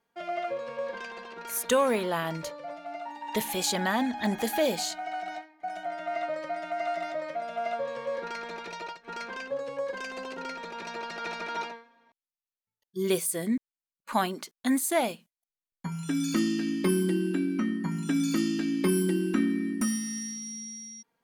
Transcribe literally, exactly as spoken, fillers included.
Storyland. The Fisherman and the Fish. Listen, point and say.